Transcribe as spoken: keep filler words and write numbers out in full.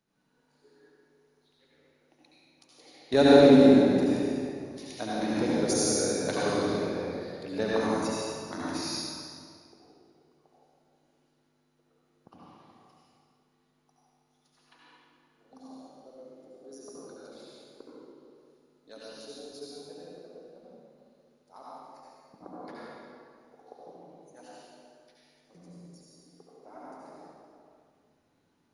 يلا بينا. انا محتاج بس اخد اللاب عندي معلش.